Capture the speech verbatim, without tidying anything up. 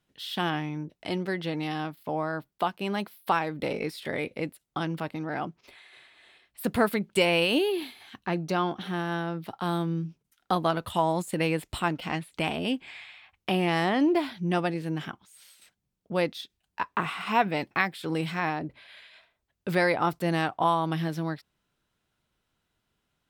shined in Virginia for fucking like five days straight. It's unfucking real. It's the perfect day. I don't have um a lot of calls. Today is podcast day and nobody's in the house, which I haven't actually had very often at all. My husband works